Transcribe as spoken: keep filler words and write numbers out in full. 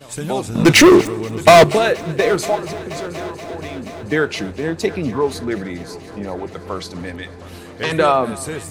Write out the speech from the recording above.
the truth. Uh, but as far as they're concerned, they're reporting their truth. They're taking gross liberties, you know, with the First Amendment. And um,